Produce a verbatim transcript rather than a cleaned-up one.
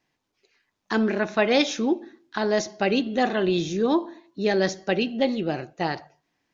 Em refereixo a l'esperit de religió i a l'esperit de llibertat.